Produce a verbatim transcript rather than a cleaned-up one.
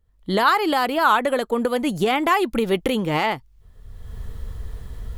Lorry லாரியா ஆடுகள கொண்டு வந்து ஏன்டா இப்படி வெட்றீங்க?